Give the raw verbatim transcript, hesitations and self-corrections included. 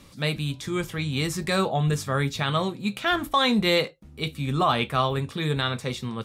maybe two or three years ago on this very channel. You can find it if you like. I'll include an annotation on the